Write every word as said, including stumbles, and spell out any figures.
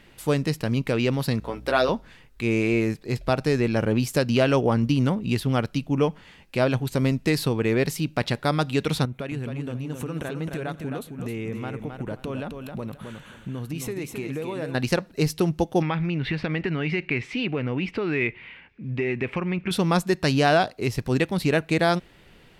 fuentes también que habíamos encontrado, que es, es parte de la revista Diálogo Andino, y es un artículo que habla justamente sobre ver si Pachacámac y otros santuarios del mundo andino fueron realmente oráculos, de Marco Curatola. Bueno, nos dice de que luego de analizar esto un poco más minuciosamente, nos dice que sí, bueno, visto de, de, de forma incluso más detallada, eh, se podría considerar que eran